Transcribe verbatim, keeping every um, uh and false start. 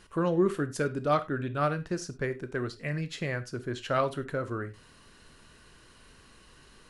Colonel Rufford said the doctor did not anticipate that there was any chance of his child's recovery.